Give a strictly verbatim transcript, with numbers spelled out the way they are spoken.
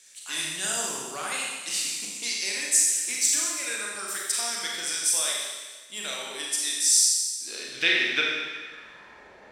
I know, right? And it's it's doing it at a perfect time because it's like, you know, it's it's they the